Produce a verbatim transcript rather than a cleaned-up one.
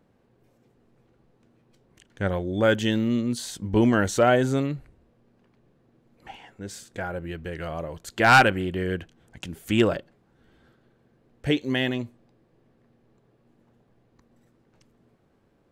Got a Legends Boomer Esiason. Man, this has got to be a big auto. It's got to be, dude. I can feel it. Peyton Manning.